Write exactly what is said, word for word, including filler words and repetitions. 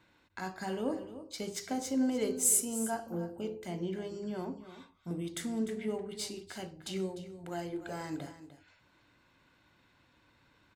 Akalo kye kika ky'emmere ekisinga okwettanirwa ennyo mu bitundu by'obukiikaddyo bwa Uganda.